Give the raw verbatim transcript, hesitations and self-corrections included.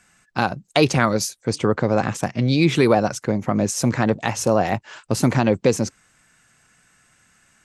uh, eight hours for us to recover that asset. And usually where that's coming from is some kind of S L A or some kind of business